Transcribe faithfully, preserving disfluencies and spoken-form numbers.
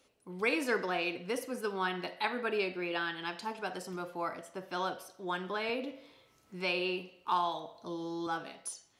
Razor blade, this was the one that everybody agreed on, and I've talked about this one before. It's the Philips One Blade. They all love it.